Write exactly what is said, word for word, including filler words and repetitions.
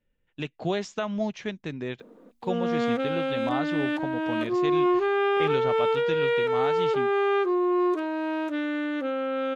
Le cuesta mucho entender cómo se sienten los demás o cómo ponerse el- en los zapatos de los demás y sim-